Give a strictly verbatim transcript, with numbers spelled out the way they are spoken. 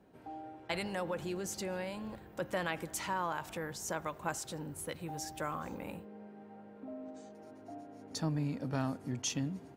I didn't know what he was doing, but then I could tell after several questions that he was drawing me. Tell me about your chin.